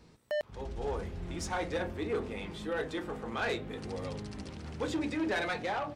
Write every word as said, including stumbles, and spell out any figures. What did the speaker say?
Oh boy, these high-def video games sure are different from my eight bit world. What should we do, Dynamite Gal?